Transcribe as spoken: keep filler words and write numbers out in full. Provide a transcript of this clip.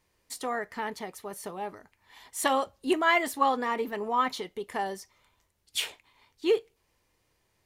historic context whatsoever. So you might as well not even watch it, because you